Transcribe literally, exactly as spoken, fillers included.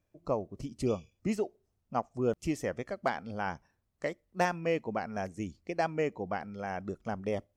nhu cầu của thị trường. Ví dụ Ngọc vừa chia sẻ với các bạn là cái đam mê của bạn là gì? Cái đam mê của bạn là được làm đẹp,